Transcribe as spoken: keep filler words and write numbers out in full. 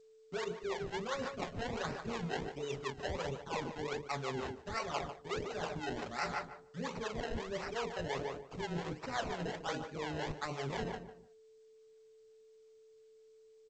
Porque no es que pongas tubos que se ponen a molestar a esa ciudad, mucho menos nosotros que necesitamos al Señor. Amén.